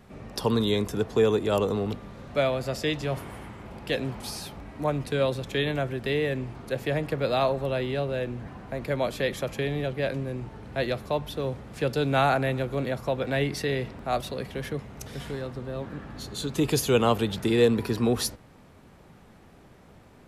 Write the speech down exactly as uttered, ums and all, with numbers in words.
turning you into the player that you are at the moment? Well, as I said, you're getting one, two hours of training every day, and if you think about that over a year, then think how much extra training you're getting in, at your club. So if you're doing that and then you're going to your club at night, say, absolutely crucial, crucial your development. So, so take us through an average day then, because most